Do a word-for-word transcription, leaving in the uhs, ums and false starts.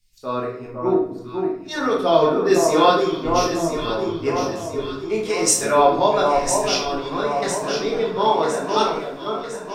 سال امروز این رو تا حدود زیادی دیده این که اضطراب‌ها و استشانی‌های استشانی ما از